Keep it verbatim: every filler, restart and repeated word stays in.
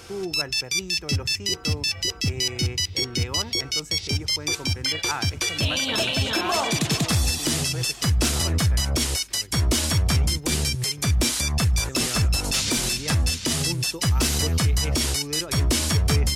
tortuga, el perrito, el osito, eh, el león, entonces ellos pueden comprender, ah, este animal es junto a Jorge Escudero,